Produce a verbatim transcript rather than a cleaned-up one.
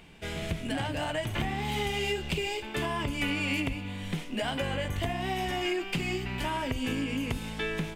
流れて行きたい流れて行きたい